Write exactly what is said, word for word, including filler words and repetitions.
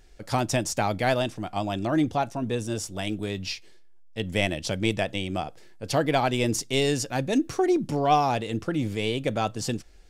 a content style guideline for my online learning platform business, Language Advantage. So I've made that name up. The target audience is, I've been pretty broad and pretty vague about this information.